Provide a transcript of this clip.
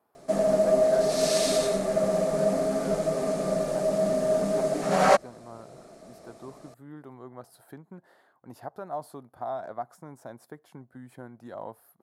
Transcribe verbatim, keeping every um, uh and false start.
durchgewühlt, um irgendwas zu finden. Und ich habe dann auch so ein paar Erwachsenen-Science-Fiction-Büchern, die auf